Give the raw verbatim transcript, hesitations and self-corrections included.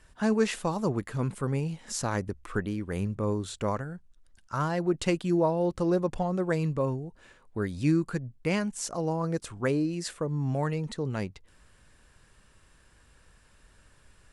"I wish father would come for me," sighed the pretty Rainbow's daughter. "I would take you all to live upon the rainbow, where you could dance along its rays from morning till night."